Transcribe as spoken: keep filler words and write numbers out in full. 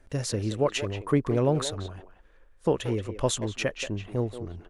Dare say he's watching or creeping along somewhere, thought he of a possible Chechen hillsman.